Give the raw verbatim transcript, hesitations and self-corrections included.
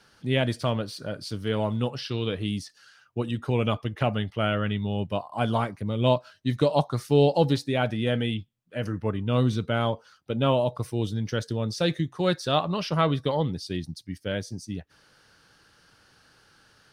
he had his time at, at Seville. I'm not sure that he's what you call an up-and-coming player anymore, but I like him a lot. You've got Okafor, obviously Adeyemi, everybody knows about, but Noah Okafor is an interesting one. Sekou Koita, I'm not sure how he's got on this season, to be fair, since he